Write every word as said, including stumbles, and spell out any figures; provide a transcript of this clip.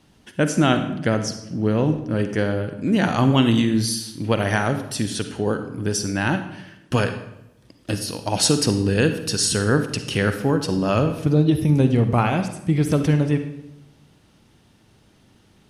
That's not God's will. Like, uh, yeah, I want to use what I have to support this and that, but it's also to live, to serve, to care for, to love. But don't you think that you're biased? Because the alternative